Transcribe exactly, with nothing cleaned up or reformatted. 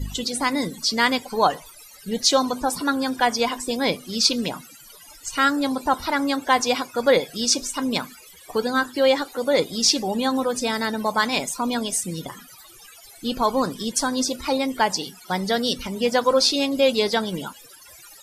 주지사는 지난해 구월 유치원부터 삼 학년까지의 학생을 이십 명, 사 학년부터 팔 학년까지의 학급을 이십삼 명, 고등학교의 학급을 이십오 명으로 제한하는 법안에 서명했습니다. 이 법은 이천이십팔 년까지 완전히 단계적으로 시행될 예정이며